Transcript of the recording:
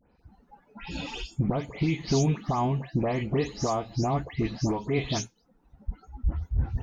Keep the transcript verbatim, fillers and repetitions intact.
But he soon found that this was not his vocation.